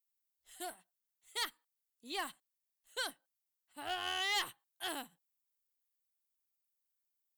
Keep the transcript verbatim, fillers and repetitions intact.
Ha! Ha! Yeah! Huh! Ha! Uh!